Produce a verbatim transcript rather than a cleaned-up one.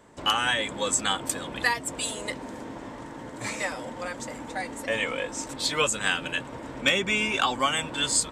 I was not filming. That's being, you know what I'm saying, trying to say. Anyways, she wasn't having it. Maybe I'll run into